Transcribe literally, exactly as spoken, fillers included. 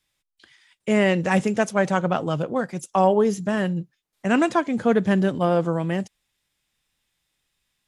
And I think that's why I talk about love at work. It's always been, and I'm not talking codependent love or romantic.